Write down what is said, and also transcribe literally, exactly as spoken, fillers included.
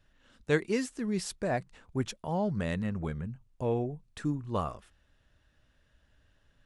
There is the respect which all men and women owe to love.